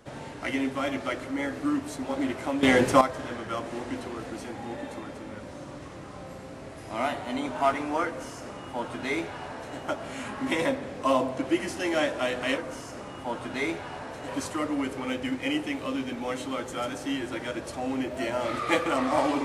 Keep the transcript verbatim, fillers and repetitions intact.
I get invited by Khmer groups who want me to come there and talk to them about Boker Torah, present Boker Torah to them. Alright, any parting words for today? Man, um, the biggest thing I, I, I have for today to struggle with when I do anything other than Martial Arts Odyssey is I got to tone it down and I'm all